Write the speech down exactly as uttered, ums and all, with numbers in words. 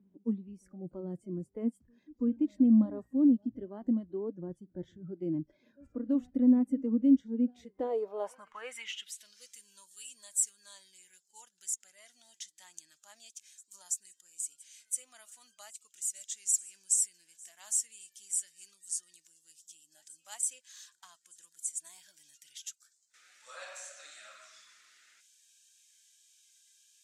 у Львівському палаці мистецтв поетичний марафон, який триватиме до двадцять першої години. Впродовж тринадцяти годин чоловік читає власну поезію, щоб встановити новий національний рекорд безперервного читання на пам'ять власної поезії. Цей марафон батько присвячує своєму синові Тарасові, який загинув в зоні бойових дій на Донбасі, а подробиці знає Галина Терещук. Поет стояв.